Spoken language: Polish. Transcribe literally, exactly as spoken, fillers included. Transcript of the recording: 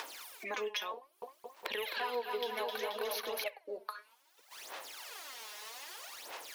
Mruczał. Prukał, wyginał w nieboską jak łuk.